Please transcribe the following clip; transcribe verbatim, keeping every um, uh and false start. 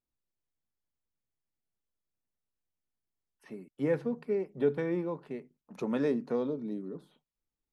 Sí, y eso que yo te digo que yo me leí todos los libros,